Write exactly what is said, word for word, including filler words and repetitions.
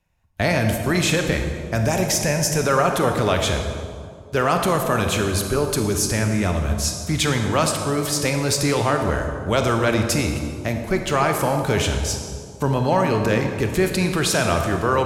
And free shipping, and that extends to their outdoor collection. Their outdoor furniture is built to withstand the elements, featuring rust-proof stainless steel hardware, weather-ready teak, and quick-dry foam cushions. For Memorial Day, get fifteen percent off your Burrow